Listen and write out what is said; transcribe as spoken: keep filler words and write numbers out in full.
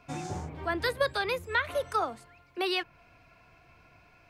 ¡Cuántos botones mágicos! Me llevo...